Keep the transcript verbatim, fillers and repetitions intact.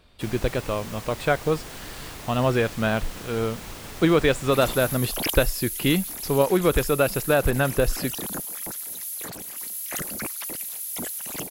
csüggeteket a, a tagsághoz, hanem azért, mert ö, úgy volt, hogy ezt az adást lehet nem is tesszük ki. Szóval úgy volt, hogy ezt az adást ezt lehet, hogy nem tesszük